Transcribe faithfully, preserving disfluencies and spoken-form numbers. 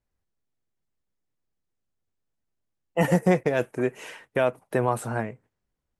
やって、やってます。はい。